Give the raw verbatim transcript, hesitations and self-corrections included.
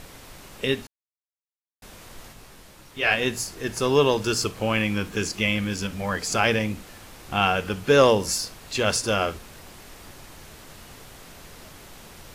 It, yeah, it's it's a little disappointing that this game isn't more exciting. Uh, the Bills just uh,